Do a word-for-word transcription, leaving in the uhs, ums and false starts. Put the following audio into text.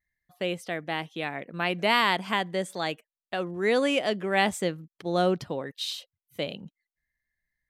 faced our backyard. My dad had this like a really aggressive blowtorch thing.